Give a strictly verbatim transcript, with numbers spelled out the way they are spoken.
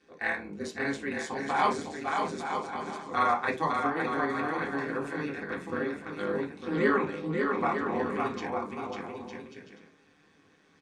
And this ministry has sold thousands, thousands, thousands. Uh, I talk very, very, very carefully, very, very clearly, clearly about the whole region.